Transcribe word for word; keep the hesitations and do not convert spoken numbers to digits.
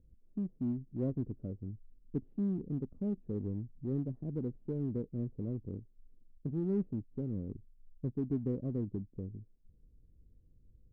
Chi-Chi wasn't a cousin, but she and the Call children were in the habit of sharing their aunts and uncles, of relations generally, as they did their other good things.